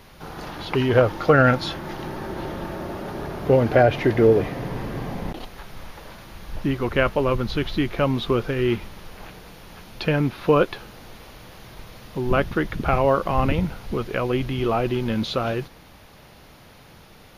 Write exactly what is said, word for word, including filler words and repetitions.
so you have clearance going past your dually. The EcoCap eleven sixty comes with a ten foot electric power awning with L E D lighting inside.